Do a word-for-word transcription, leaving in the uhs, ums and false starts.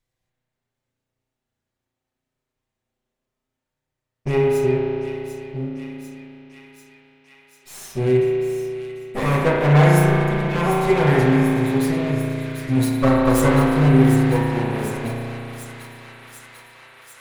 Sei. É, é mais do que cafetina mesmo, né? Como se fosse uns, pa- passar na cabeça um pouco, assim.